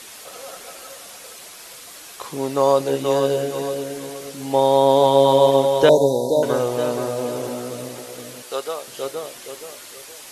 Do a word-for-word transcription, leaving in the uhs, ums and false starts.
کنانه مادر من. دادا دادا دادا